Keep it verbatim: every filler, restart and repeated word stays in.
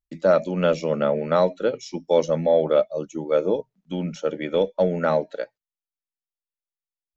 Transitar d'una zona a una altra suposa moure el jugador d'un servidor a un altre.